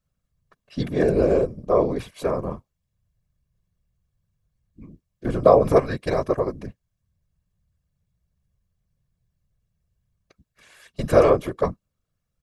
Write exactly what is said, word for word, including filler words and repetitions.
티비에는 나오기 쉽지 않아. 음, 요즘 나온 사람도 있긴 하더라, 근데. 힌트 하나만 줄까?